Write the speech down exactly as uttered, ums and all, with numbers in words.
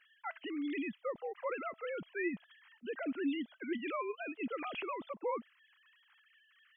Acting Minister for Foreign Affairs says the country needs regional and international support.